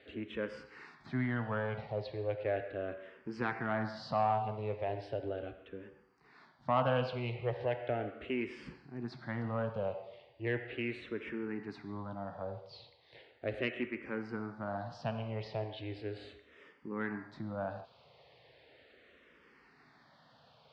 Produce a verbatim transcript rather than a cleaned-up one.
teach us through your word as we look at uh, Zechariah's song and the events that led up to it. Father, as we reflect on peace, I just pray, Lord, that your peace would truly just rule in our hearts. I thank you because of uh, sending your son Jesus, Lord, to uh,